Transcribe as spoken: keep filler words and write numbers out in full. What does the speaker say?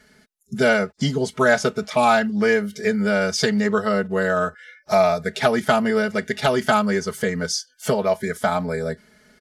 the Eagles brass at the time lived in the same neighborhood where uh, the Kelly family lived. Like, the Kelly family is a famous Philadelphia family. Like,